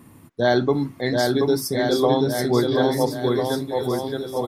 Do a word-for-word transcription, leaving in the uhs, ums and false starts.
The album ends with a sing-along version of version of version of